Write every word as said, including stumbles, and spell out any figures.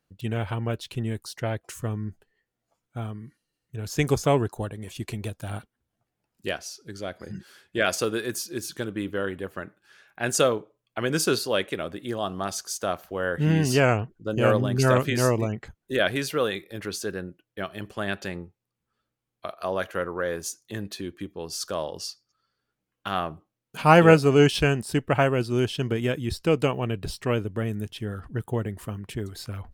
Do you know how much can you extract from, um, you know, single cell recording if you can get that? Yes, exactly. Mm-hmm. Yeah. So the, it's, it's going to be very different. And so, I mean, this is like, you know, the Elon Musk stuff where he's mm, yeah. the Neuralink yeah, Neuro, stuff. He's, Neuralink. Yeah. He's really interested in, you know, implanting uh, electrode arrays into people's skulls. Um, high yeah. resolution, super high resolution, but yet you still don't want to destroy the brain that you're recording from too. So